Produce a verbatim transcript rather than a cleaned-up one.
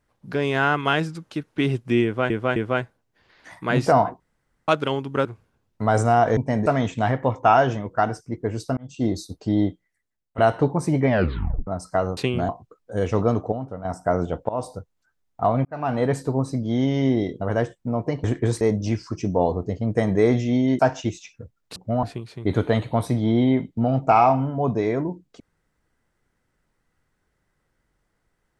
ganhar mais do que perder, vai, vai, vai. Mas Então, padrão do Brasil. mas na, eu entendi exatamente, na reportagem o cara explica justamente isso, que para tu conseguir ganhar nas casas, né, Sim, eh, jogando contra, né, as casas de aposta, a única maneira é se tu conseguir, na verdade, não tem que ju- ser de futebol, tu tem que entender de estatística. Com- sim, sim. E tu tem que conseguir montar um modelo